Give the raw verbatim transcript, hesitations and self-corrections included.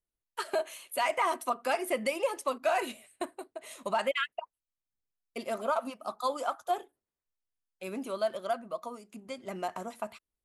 ساعتها هتفكري، صدقيني هتفكري. وبعدين الاغراء بيبقى قوي اكتر. يا بنتي والله الاغراء بيبقى قوي جدا لما اروح فاتحه